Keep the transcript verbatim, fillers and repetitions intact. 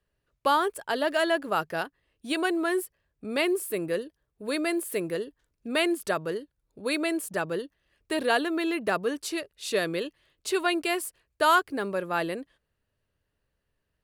پانٛژ الگ الگ واقعہٕ یِمن منٛز مین's سنگل، وُمین's سنگل، مین's ڈبل، وُمین's ڈبل تہٕ رلہٕ مِلہِ ڈبل چھِ شٲمِل چھِ وُنکٮ۪س طاق نمبر والٮ۪ن۔